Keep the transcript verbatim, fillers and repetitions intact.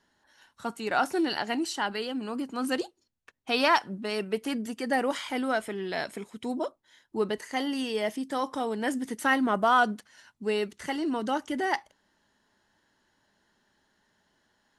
خطيرة أصلا الأغاني الشعبية من وجهة نظري. هي ب- بتدي كده روح حلوة في ال- في الخطوبة، وبتخلي في طاقة والناس بتتفاعل مع بعض، وبتخلي الموضوع كده